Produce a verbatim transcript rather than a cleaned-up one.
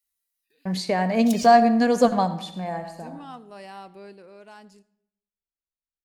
Yani en güzel günler o zamanmış Değil mi meğersem. abla ya böyle öğrenci